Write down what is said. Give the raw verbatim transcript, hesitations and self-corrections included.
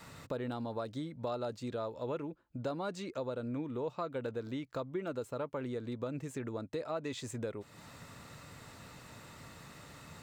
ಪರಿಣಾಮವಾಗಿ ಬಾಲಾಜಿ ರಾವ್ ಅವರು ದಮಾಜಿ ಅವರನ್ನು ಲೋಹಾಗಡದಲ್ಲಿ ಕಬ್ಬಿಣದ ಸರಪಳಿಯಲ್ಲಿ ಬಂಧಿಸಿಡುವಂತೆ ಆದೇಶಿಸಿದರು.